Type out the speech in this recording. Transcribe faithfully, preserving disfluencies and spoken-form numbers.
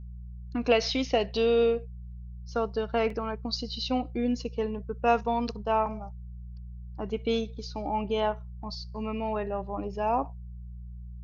Donc la Suisse a deux sortes de règles dans la Constitution. Une, c'est qu'elle ne peut pas vendre d'armes à des pays qui sont en guerre en ce- au moment où elle leur vend les armes.